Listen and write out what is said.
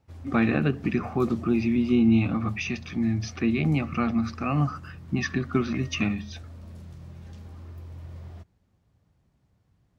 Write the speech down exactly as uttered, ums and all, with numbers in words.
Порядок перехода произведения в общественное достояние в разных странах несколько различаются.